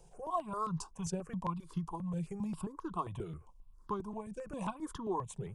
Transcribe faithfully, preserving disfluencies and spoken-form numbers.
Why on earth does everybody keep on making me think that I do? By the way they behave towards me.